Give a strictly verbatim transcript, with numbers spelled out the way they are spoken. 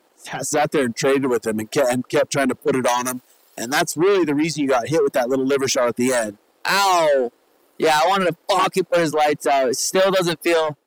sat there and traded with him and kept, and kept trying to put it on him. And that's really the reason you got hit with that little liver shot at the end. Ow. Yeah, I wanted to fucking put his lights out. It still doesn't feel